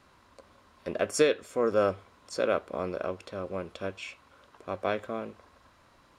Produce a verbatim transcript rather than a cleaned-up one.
And that's it for the setup on the Alcatel One Touch pop icon.